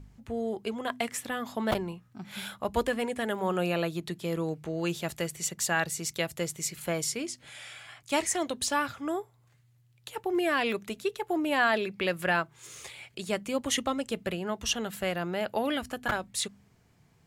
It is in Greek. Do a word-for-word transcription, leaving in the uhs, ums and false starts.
που ήμουνα έξτρα αγχωμένη. Mm-hmm. Οπότε δεν ήταν μόνο η αλλαγή του καιρού που είχε αυτές τις εξάρσεις και αυτές τις υφέσεις. Και άρχισα να το ψάχνω και από μια άλλη οπτική και από μια άλλη πλευρά. Γιατί όπως είπαμε και πριν, όπως αναφέραμε, όλα αυτά τα ψυχολογικά